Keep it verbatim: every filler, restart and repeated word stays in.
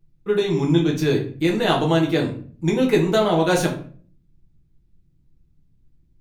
ഇവരുടെയും മുന്നിൽ വെച്ച് എന്നെ അപമാനിക്കാൻ നിങ്ങൾക്ക് എന്താണ് അവകാശം?